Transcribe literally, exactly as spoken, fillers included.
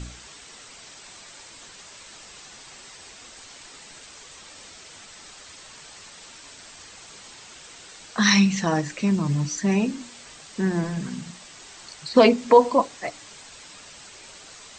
Ay, ¿sabes qué? No, no sé. Mm, soy poco,